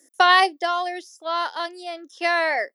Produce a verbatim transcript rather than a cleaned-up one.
five dollar slaw onion cure.